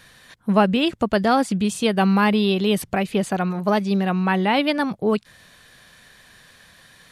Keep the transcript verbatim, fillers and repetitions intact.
В обеих попадалась беседа Марии Ли с профессором Владимиром Малявиным о